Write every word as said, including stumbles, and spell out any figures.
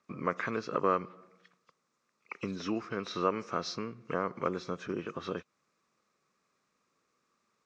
Man kann es aber insofern zusammenfassen, ja, weil es natürlich auch solche